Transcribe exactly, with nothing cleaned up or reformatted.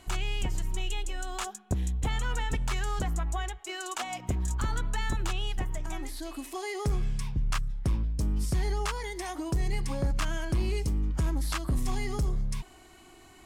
see, it's just me and you. Panoramic view, that's my point of view, babe. All about me, that's the I'm a sucker for you. Say the word and I'll go anywhere blindly. I'm a sucker for you.